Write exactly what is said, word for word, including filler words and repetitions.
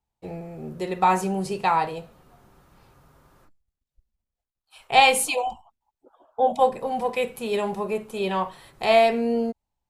mm, delle basi musicali. Eh sì, un, un po- un pochettino, un pochettino. Ehm,